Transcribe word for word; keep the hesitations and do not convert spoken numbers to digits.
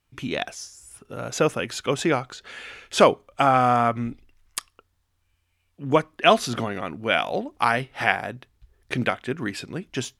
P S. Uh, South Lakes, go Seahawks. So, um, what else is going on? Well, I had conducted recently, just